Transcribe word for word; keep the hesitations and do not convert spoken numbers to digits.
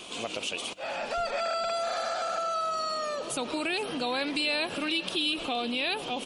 warto przyjść. Są kury, gołębie, króliki, konie, owce.